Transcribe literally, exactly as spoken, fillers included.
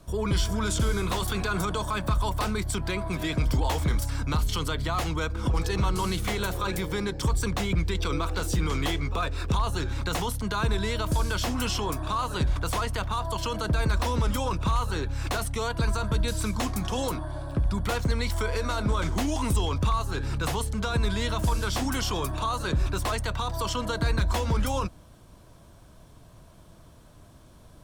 Ohne schwules Stöhnen rausbringt, dann hör doch einfach auf an mich zu denken, während du aufnimmst. Machst schon seit Jahren Rap und immer noch nicht fehlerfrei, gewinne trotzdem gegen dich und mach das hier nur nebenbei. Pasel, das wussten deine Lehrer von der Schule schon. Pasel, das weiß der Papst doch schon seit deiner Kommunion. Pasel, das gehört langsam bei dir zum guten Ton. Du bleibst nämlich für immer nur ein Hurensohn. Pasel, das wussten deine Lehrer von der Schule schon. Pasel, das weiß der Papst doch schon seit deiner Kommunion.